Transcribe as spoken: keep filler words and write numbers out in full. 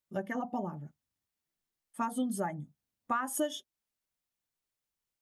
daquela palavra. Faz um desenho. Passas